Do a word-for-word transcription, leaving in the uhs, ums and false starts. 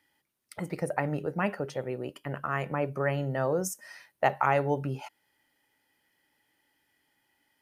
is because I meet with my coach every week, and I my brain knows that I will be